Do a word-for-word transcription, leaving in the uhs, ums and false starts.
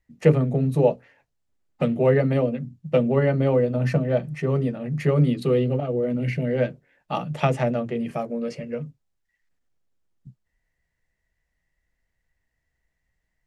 这份工作本国人没有本国人没有人能胜任，只有你能，只有你作为一个外国人能胜任啊，他才能给你发工作签证。